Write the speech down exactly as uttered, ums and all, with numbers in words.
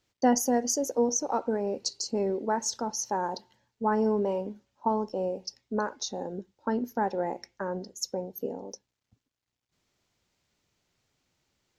Their services also operate to West Gosford, Wyoming, Holgate, Matcham, Point Frederick and Springfield.